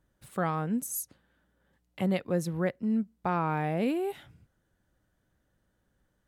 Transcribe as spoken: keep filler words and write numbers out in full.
France, and it was written by